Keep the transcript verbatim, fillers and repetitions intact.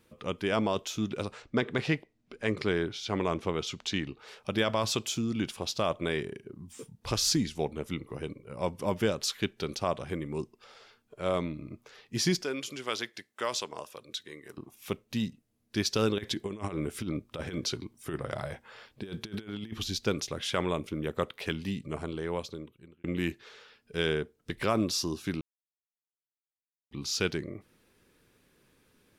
og det er meget tydeligt. Altså, man, man kan ikke anklage Shyamalan for at være subtil, og det er bare så tydeligt fra starten af, præcis hvor den her film går hen, og, og hvert skridt, den tager der hen imod. Um, I sidste ende synes jeg faktisk ikke, det gør så meget for den til gengæld, fordi det er stadig en rigtig underholdende film derhen til, føler jeg. Det er, det, det er lige præcis den slags Shyamalan-film, jeg godt kan lide, når han laver sådan en, en rimelig øh, begrænset film setting.